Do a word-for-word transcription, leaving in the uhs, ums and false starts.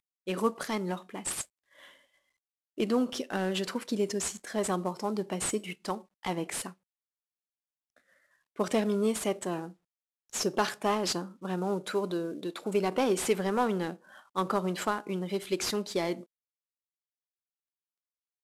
et reprennent leur place. Et donc, euh, je trouve qu'il est aussi très important de passer du temps avec ça. Pour terminer cette, euh, ce partage hein, vraiment autour de, de trouver la paix, et c'est vraiment une, encore une fois, une réflexion qui a